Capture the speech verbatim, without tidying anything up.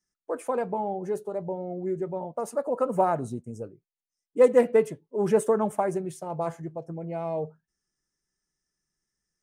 O portfólio é bom, o gestor é bom, o yield é bom, tá? Você vai colocando vários itens ali. E aí, de repente, o gestor não faz emissão abaixo de patrimonial.